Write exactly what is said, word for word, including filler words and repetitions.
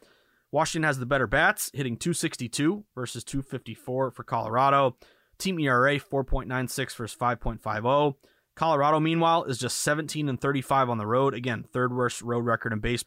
Washington has the better bats, hitting two sixty-two versus two fifty-four for Colorado. Team E R A four point nine six versus five point five oh. Colorado, meanwhile, is just seventeen and thirty-five on the road. Again, third worst road record in baseball.